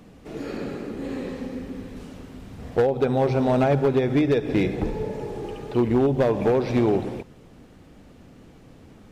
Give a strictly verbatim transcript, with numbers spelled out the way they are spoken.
Ovdje možemo najbolje vidjeti tu ljubav Božju